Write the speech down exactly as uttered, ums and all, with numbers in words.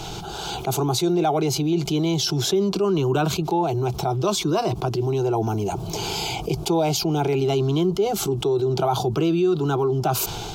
La formación de la Guardia Civil tiene su centro neurálgico en nuestras dos ciudades, patrimonio de la humanidad. Esto es una realidad inminente, fruto de un trabajo previo, de una voluntad